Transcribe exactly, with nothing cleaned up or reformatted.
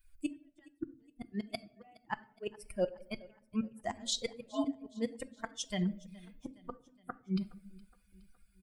Waistcoat and mustache, Mister Crushton, his book friend.